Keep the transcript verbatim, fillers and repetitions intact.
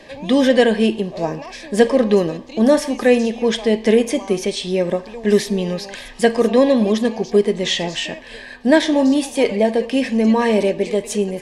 Дуже дорогий імплант. За кордоном. У нас в Україні коштує тридцять тисяч євро, плюс-мінус. За кордоном можна купити дешевше. В нашому місті для таких немає реабілітаційних